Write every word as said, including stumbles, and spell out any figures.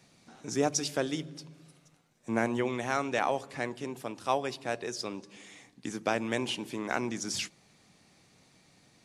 Sie hat sich verliebt in einen jungen Herrn, der auch kein Kind von Traurigkeit ist, und diese beiden Menschen fingen an, dieses